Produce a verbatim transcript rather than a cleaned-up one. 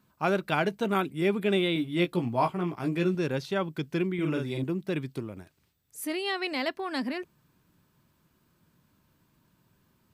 அதற்கு அடுத்த நாள் ஏவுகணையை இயக்கும் வாகனம் அங்கிருந்து ரஷ்யாவுக்கு திரும்பியுள்ளது என்றும் தெரிவித்துள்ளனர். சிரியாவின் அலெப்போ நகரில்